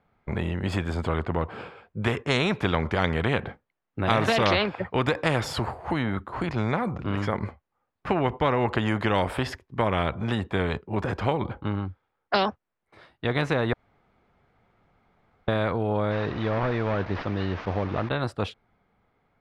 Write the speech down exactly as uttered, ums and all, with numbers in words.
vi sitter i centrala Göteborg. Det är inte långt till Angered. Nej, alltså, verkligen inte. Och det är så sjuk skillnad mm. liksom. På att bara åka geografiskt bara lite åt ett håll. Mm. Ja. Jag kan säga jag, och jag har ju varit liksom i förhållande den största